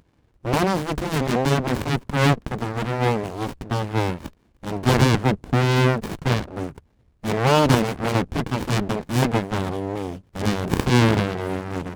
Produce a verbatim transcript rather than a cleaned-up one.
One is the game that neighbors look right to the little rose used to be here, and Betty looked clean tightly, and waiting when a picket had been aggravating me, and I had cleared out her later.